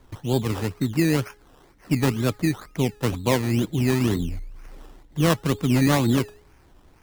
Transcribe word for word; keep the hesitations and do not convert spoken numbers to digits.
в образах ідеях хіба для тих, хто позбавлений уявлення. Я пропонував